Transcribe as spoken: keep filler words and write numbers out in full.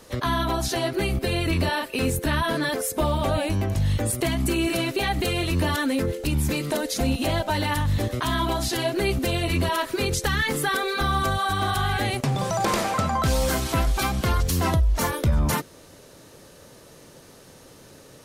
о волшебных берегах и странах спой. Спят деревья, великаны и цветочные поля. О волшебных берегах мечтай со мной.